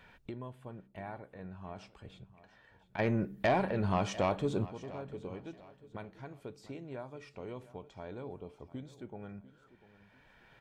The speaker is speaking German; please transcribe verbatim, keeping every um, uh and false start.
immer von R N H sprechen. Ein R N H-Status in Portugal bedeutet, man kann für zehn Jahre Steuervorteile oder Vergünstigungen